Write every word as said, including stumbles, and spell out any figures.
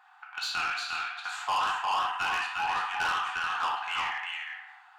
So, so to find, find that is more enough to help you